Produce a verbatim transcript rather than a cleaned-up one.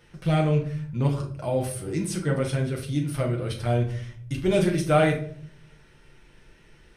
Planung noch auf Instagram wahrscheinlich auf jeden Fall mit euch teilen. Ich bin natürlich da